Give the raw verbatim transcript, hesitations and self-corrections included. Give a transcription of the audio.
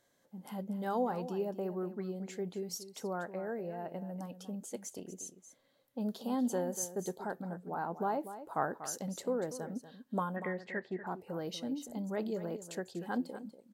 and had no idea they were reintroduced to our area in the nineteen sixties. In Kansas, the Department of Wildlife, Parks, and Tourism monitors turkey populations and regulates turkey hunting.